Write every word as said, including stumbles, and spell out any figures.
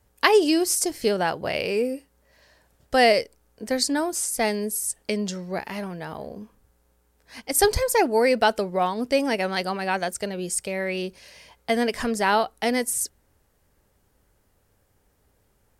I used to feel that way, but there's no sense in, dre- I don't know. And sometimes I worry about the wrong thing. Like, I'm like, oh my God, that's going to be scary. And then it comes out and it's